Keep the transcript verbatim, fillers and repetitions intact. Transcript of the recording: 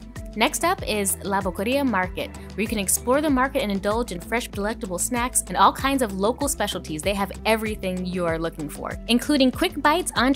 Next up is La Boqueria Market, where you can explore the market and indulge in fresh, delectable snacks and all kinds of local specialties. They have everything you are looking for, including quick bites, entrees,